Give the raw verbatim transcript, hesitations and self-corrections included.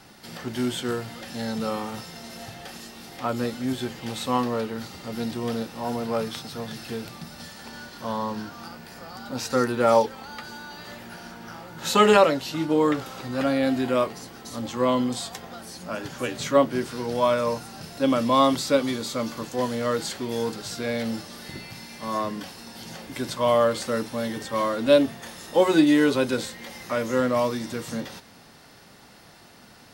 producer, and uh, I make music. I'm a songwriter. I've been doing it all my life since I was a kid. Um, I started out started out on keyboard, and then I ended up on drums. I played trumpet for a while. Then my mom sent me to some performing arts school to sing. Um, guitar, started playing guitar, and then over the years I just I've learned all these different